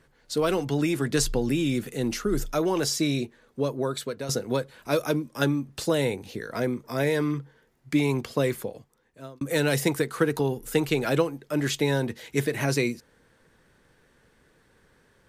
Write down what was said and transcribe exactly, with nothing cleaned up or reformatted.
So I don't believe or disbelieve in truth. I want to see what works, what doesn't. What I, I'm I'm playing here. I'm I am being playful, um, and I think that critical thinking. I don't understand if it has a